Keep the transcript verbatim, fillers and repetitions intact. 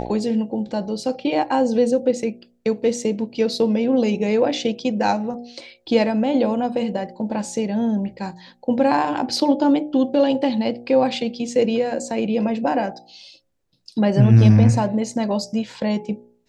coisas no computador, só que às vezes eu pensei, eu percebo que eu sou meio leiga. Eu achei que dava, que era melhor, na verdade, comprar cerâmica, comprar absolutamente tudo pela internet, porque eu achei que seria, sairia mais barato. Mas eu não tinha Hum, pensado nesse negócio de frete